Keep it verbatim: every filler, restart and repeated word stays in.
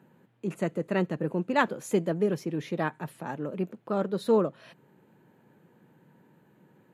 il sette trenta precompilato, se davvero si riuscirà a farlo. Ricordo solo